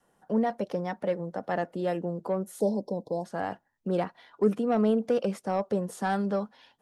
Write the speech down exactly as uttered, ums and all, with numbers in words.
Una pequeña pregunta para ti, algún consejo que me puedas dar. Mira, últimamente he estado pensando